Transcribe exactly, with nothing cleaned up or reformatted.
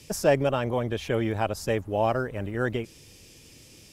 this segment, I'm going to show you how to save water and irrigate